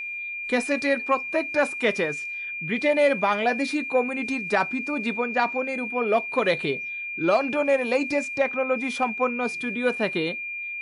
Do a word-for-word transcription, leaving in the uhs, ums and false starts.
ক্যাসেটের প্রত্যেকটা স্কেচেস ব্রিটেনের বাংলাদেশি কমিউনিটির যাপিত জীবনযাপনের উপর লক্ষ্য রেখে লন্ডনের লেটেস্ট টেকনোলজি সম্পন্ন স্টুডিও থেকে